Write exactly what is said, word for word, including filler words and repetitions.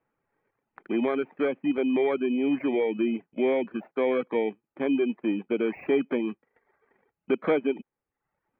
We want to stress even more than usual the world historical tendencies that are shaping the present